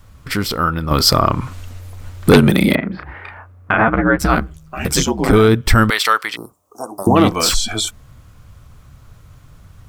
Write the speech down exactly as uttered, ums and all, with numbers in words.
Just earning those um the mini games. I'm having a great time. I'm it's so a glad. good turn-based R P G. One of us has